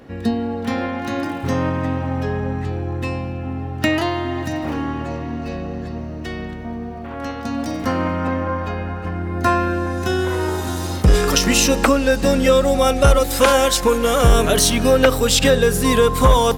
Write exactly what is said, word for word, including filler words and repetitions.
کاش میشد کل دنیا رو من برات فرش کنم، هرچی گل خوشگل زیر پات